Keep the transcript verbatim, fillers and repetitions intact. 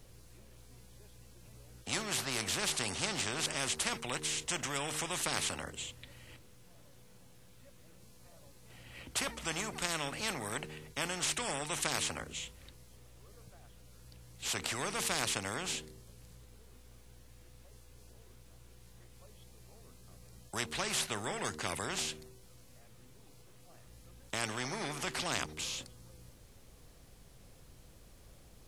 Use the existing hinges as templates to drill for the fasteners. Tip the new panel inward and install the fasteners. Secure the fasteners. Replace the roller covers and remove the clamps.